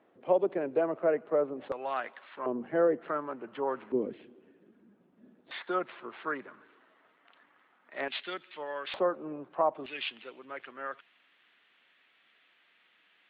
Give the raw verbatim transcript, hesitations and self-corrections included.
Republican and Democratic presidents alike, from Harry Truman to George Bush, stood for freedom and stood for certain propositions that would make America